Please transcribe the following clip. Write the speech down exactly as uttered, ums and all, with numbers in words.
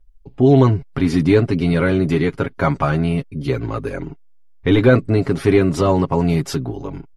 Пулман, президент и генеральный директор компании «Генмодем». Элегантный конференц-зал наполняется гулом.